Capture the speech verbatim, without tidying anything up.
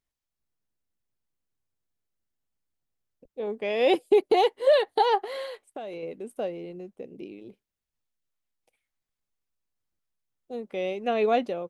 Ok. Está bien, está bien, entendible. Ok, no, igual yo.